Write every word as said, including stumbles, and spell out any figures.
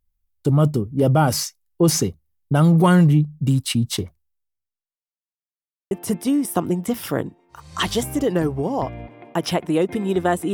tomato, yabasị, ose, na ngwa nri dị iche iche. To do something different, I just didn't know what. I checked the Open University